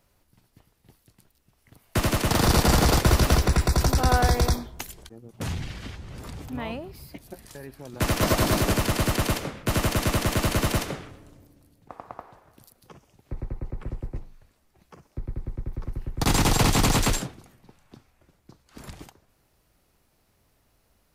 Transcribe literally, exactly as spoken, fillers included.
Bye. Nice.